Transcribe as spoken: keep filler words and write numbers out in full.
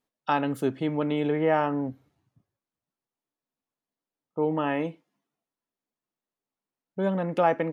อ่านหนังสือพิมพ์วันนี้หรือยังรู้ไหมเรื่องนั้นกลายเป็น